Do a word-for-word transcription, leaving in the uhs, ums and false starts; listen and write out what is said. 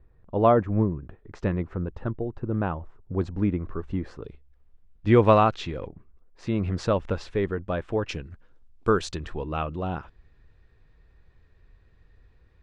A large wound, extending from the temple to the mouth, was bleeding profusely. Diavolaccio, seeing himself thus favored by fortune, burst into a loud laugh.